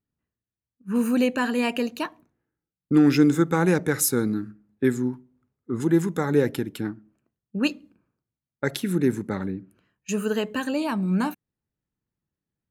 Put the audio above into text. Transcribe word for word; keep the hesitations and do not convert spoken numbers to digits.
Vous voulez parler à quelqu'un? Non, je ne veux parler à personne. Et vous? Voulez-vous parler à quelqu'un? Oui. À qui voulez-vous parler? Je voudrais parler à mon avocat.